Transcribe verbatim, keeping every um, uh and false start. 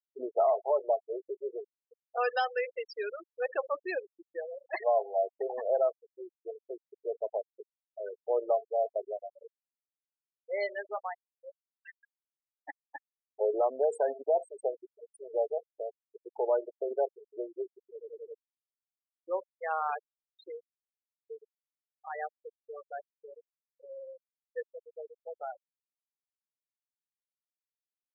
Hollanda'yı seçiyoruz ve kapatıyoruz dükkanı. Vallahi senin Erasmus'u istiyorum. Seçtikleri kapattık. Evet, Hollanda'ya kazanamayız. Eee ne zaman gidiyorsun? Hollanda'ya sen gidersin, sen gitmişsin zaten. Sen bir kolaylıkla gidersin, size gidiyorsun. Yok ya, şey, hayatta yolda istiyorum. Eee, desemelerinde var.